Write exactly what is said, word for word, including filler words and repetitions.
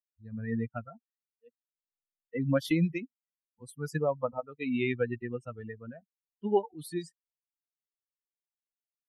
ये मैंने ये देखा था, एक मशीन थी, उसमें सिर्फ आप बता दो कि ये वेजिटेबल्स अवेलेबल है, तो वो उसी